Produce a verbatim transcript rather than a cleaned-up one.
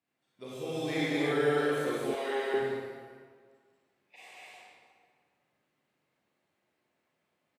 The holy word of the Lord.